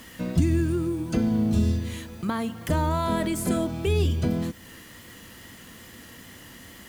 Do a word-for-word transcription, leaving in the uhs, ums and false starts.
You, my God, is so big.